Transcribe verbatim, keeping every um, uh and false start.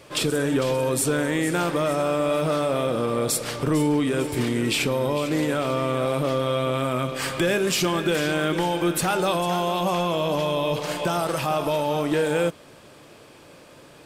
یا زینب است روی پیشانیم، دل شده مبتلا در هوای